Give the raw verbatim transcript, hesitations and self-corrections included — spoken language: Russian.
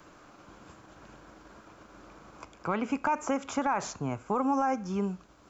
квалификация вчерашняя формула один